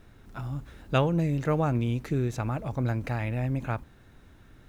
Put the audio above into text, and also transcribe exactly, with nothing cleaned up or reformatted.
อ๋อแล้วในระหว่างนี้คือสามารถออกกำลังกายได้ไหมครับ